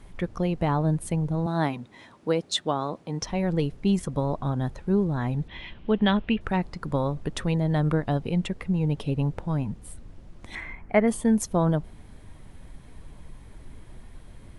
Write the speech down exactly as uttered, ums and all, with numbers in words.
strictly balancing the line, which, while entirely feasible on a through line, would not be practicable between a number of intercommunicating points. Edison's phonophore